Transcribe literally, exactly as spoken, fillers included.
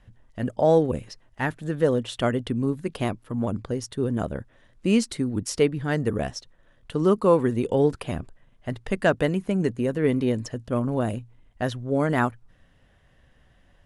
And always, after the village started to move the camp from one place to another, these two would stay behind the rest to look over the old camp and pick up anything that the other Indians had thrown away as worn out